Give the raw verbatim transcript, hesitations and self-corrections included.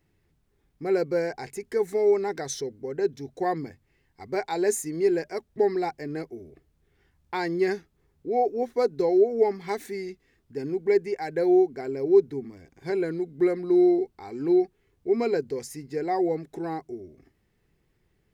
Mele be atike vɔ̃wo nagasɔgbɔ ɖe dukɔa me abe ale si míele ekpɔm la ene o. Anye wo woƒe dɔwo wɔm hafi denugblẽdi aɖewo gale wo dome hele nu gblẽm loo alo womele dɔ si dze la wɔm kura o.